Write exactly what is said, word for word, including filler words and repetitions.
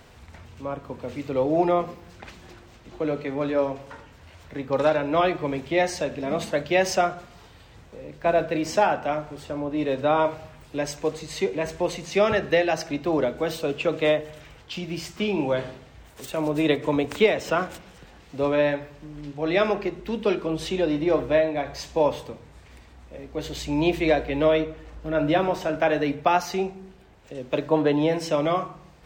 Marco capitolo uno, quello che voglio ricordare a noi come Chiesa è che la nostra Chiesa è caratterizzata, possiamo dire, dall'esposizione della Scrittura. Questo è ciò che ci distingue, possiamo dire, come Chiesa, dove vogliamo che tutto il consiglio di Dio venga esposto. Eh, questo significa che noi non andiamo a saltare dei passi eh, per convenienza o no,